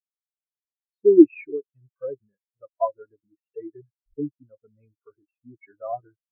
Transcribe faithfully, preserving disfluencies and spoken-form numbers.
Sue is short and pregnant, the father-to-be stated, thinking of a name for his future daughter.